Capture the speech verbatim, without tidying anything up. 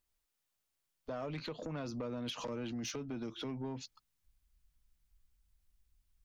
در حالی که خون از بدنش خارج میشد به دکتر گفت